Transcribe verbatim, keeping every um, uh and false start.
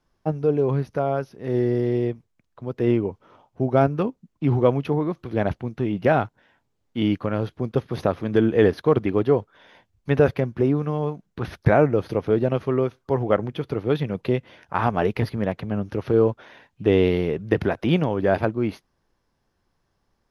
dándole, vos estás, eh, ¿cómo te digo? Jugando y jugar muchos juegos, pues ganas puntos y ya. Y con esos puntos, pues estás subiendo el, el score, digo yo. Mientras que en Play uno pues claro, los trofeos ya no solo es por jugar muchos trofeos, sino que, ah, marica, es que mira que me dan un trofeo de, de platino, ya es algo distinto.